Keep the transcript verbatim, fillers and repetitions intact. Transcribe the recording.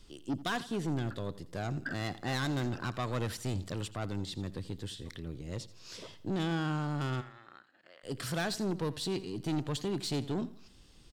υπάρχει δυνατότητα, ε, αν απαγορευτεί τέλος πάντων η συμμετοχή τους στις εκλογές, να εκφράσει την, υποψή, την υποστήριξή του